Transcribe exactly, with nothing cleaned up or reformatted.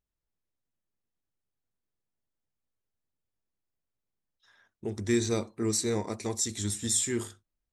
Donc déjà, l'océan Atlantique, je suis sûr